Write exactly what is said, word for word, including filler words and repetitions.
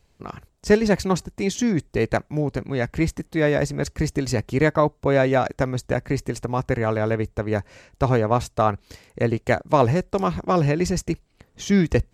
Sen lisäksi nostettiin syytteitä muutamia kristittyjä ja esimerkiksi kristillisiä kirjakauppoja ja tämmöistä kristillistä materiaalia levittäviä tahoja vastaan. Eli valheettoma, valheellisesti syytettiin